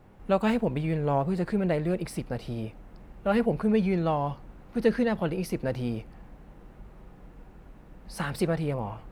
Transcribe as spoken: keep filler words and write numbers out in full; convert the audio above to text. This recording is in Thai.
แล้วก็ให้ผมไปยืนรอเพื่อจะขึ้นบันไดเลื่อนอีกสิบนาทีแล้วให้ผมขึ้นไปยืนรอเพื่อจะขึ้นแอร์พอร์ตลิงก์อีกสิบนาทีสามสิบนาทีหมอ